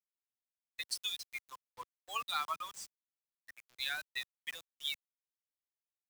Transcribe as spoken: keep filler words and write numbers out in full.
Texto escrito por Olga Ábalos, editorial de Número diez.